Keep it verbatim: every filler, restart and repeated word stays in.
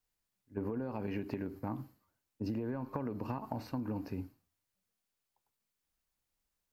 Le voleur avait jeté le pain, mais il avait encore le bras ensanglanté.